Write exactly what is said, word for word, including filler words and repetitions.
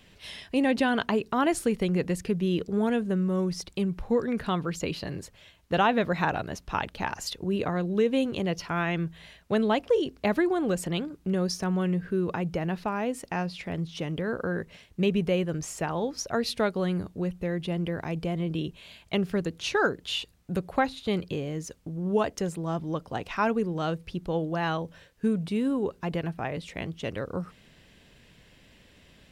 You know, John, I honestly think that this could be one of the most important conversations that I've ever had on this podcast. We are living in a time when likely everyone listening knows someone who identifies as transgender, or maybe they themselves are struggling with their gender identity. And for the church, the question is, what does love look like? How do we love people well who do identify as transgender or